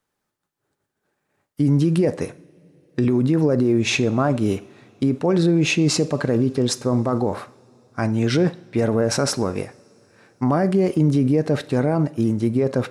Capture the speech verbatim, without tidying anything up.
Индигеты – люди, владеющие магией и пользующиеся покровительством богов. Они же – первое сословие. Магия индигетов-тиран и индигетов